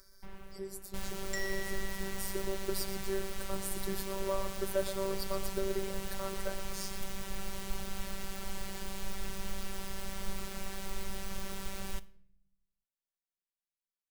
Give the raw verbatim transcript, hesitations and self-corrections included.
It is teachable in civil procedure, constitutional law, professional responsibility, and contracts.